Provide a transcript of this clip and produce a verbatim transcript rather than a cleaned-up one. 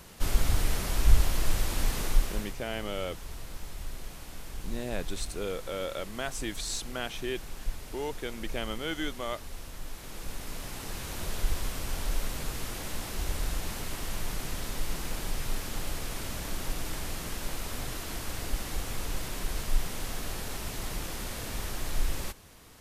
Then became a, yeah, just a, a, a massive smash hit book, and became a movie with my